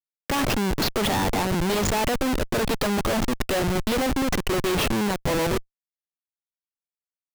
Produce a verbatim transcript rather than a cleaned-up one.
Krásné uspořádání je zároveň oproti tomu klasickému výrazně citlivější na polohu.